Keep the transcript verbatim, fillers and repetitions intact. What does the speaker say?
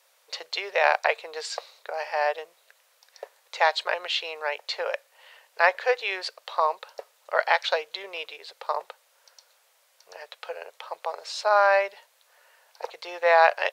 To do that, I can just go ahead and attach my machine right to it. Now, I could use a pump, or actually I do need to use a pump. I'm going to have to put in a pump on the side. I could do that. I,